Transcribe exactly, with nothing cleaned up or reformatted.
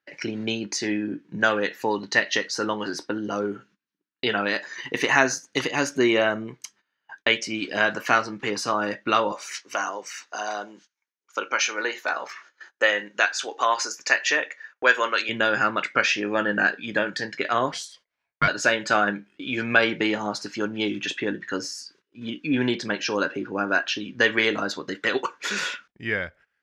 actually need to know it for the tech check, so long as it's below, you know, it if it has if it has the um, eighty uh, the one thousand P S I blow off valve um, for the pressure relief valve, then that's what passes the tech check. Whether or not you know how much pressure you're running at, you don't tend to get asked. But at the same time, you may be asked if you're new, just purely because you, you need to make sure that people have actually, they realise what they've built. Yeah.